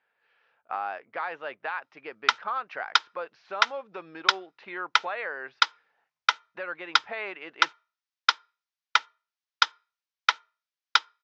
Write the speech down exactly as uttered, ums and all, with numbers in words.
uh, guys like that to get big contracts. But some of the middle tier players that are getting paid, it, it's